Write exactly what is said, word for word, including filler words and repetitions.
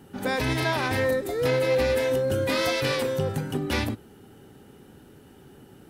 Medina,